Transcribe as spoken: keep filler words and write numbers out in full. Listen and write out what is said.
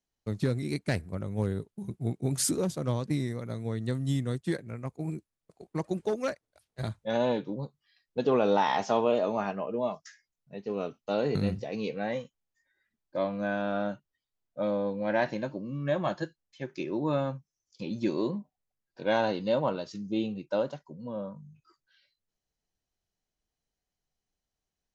Còn chưa nghĩ cái cảnh gọi là ngồi uống, uống, uống sữa sau đó thì gọi là ngồi nhâm nhi nói chuyện nó nó cũng nó cũng cũng đấy. À. Ê, cũng nói chung là lạ so với ở ngoài Hà Nội đúng không? Nói chung là tới thì ừ. nên trải nghiệm đấy. Còn uh, uh, ngoài ra thì nó cũng nếu mà thích theo kiểu uh, nghỉ dưỡng, thực ra thì nếu mà là sinh viên thì tới chắc cũng uh,